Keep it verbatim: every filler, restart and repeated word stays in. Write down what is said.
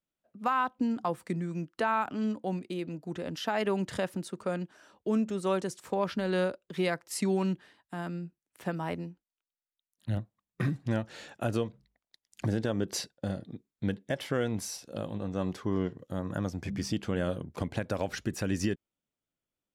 warten auf genügend Daten, um eben gute Entscheidungen treffen zu können. Und du solltest vorschnelle Reaktionen ähm, vermeiden. Ja, ja, also wir sind ja mit, äh, mit Adference äh, und unserem Tool, ähm, Amazon P P C Tool, ja komplett darauf spezialisiert,